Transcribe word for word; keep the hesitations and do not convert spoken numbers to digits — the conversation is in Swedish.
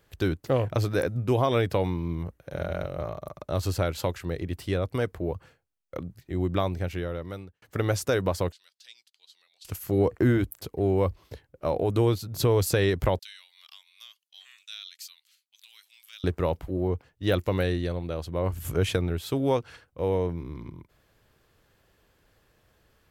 ut. Ja. Alltså det, då handlar det inte om eh, alltså så här, saker som jag irriterat mig på. Jo, ibland kanske gör det, men för det mesta är det bara saker som jag tänkt på som jag måste få ut, och, och då så säger, pratar jag med Anna om det liksom, och då är hon väldigt bra på att hjälpa mig genom det, och så bara, varför känner du så? Och